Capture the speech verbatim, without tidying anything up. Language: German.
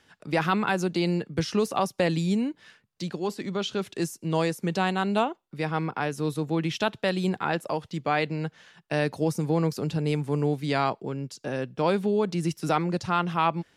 Wir haben also den Beschluss aus Berlin. Die große Überschrift ist Neues Miteinander. Wir haben also sowohl die Stadt Berlin als auch die beiden äh, großen Wohnungsunternehmen Vonovia und äh, Deuvo, die sich zusammengetan haben.